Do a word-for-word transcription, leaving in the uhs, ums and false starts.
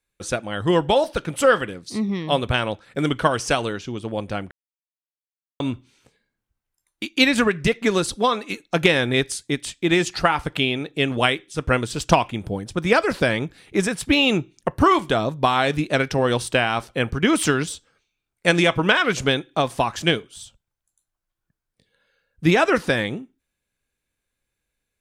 Setmeyer, who are both the conservatives mm-hmm. on the panel, and then Makar Sellers, who was a one-time. Um, it is a ridiculous one. It, again, it's it's it is trafficking in white supremacist talking points. But the other thing is it's being approved of by the editorial staff and producers and the upper management of Fox News. The other thing